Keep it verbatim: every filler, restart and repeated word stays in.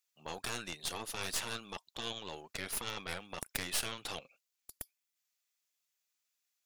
某間連鎖快餐麥當勞嘅花名麥記相同。